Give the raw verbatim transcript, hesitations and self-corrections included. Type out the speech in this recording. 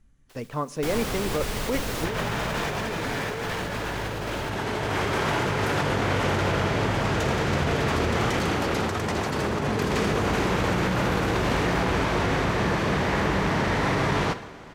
They can't say anything, but quick.